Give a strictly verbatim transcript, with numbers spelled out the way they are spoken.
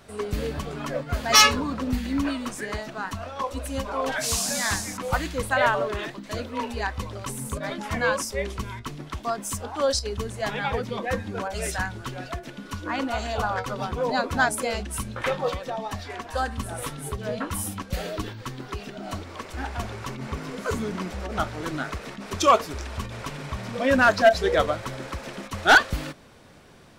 Like mood mmiri zeba. Itie to nya. Ọ dị ka sala alo pụta every year because I na so. But oto she dozi ana obi wise. I na hela wa baba. Na na say God is great. Na Paulina. Church. Onye na-acha Africa ba? Ha?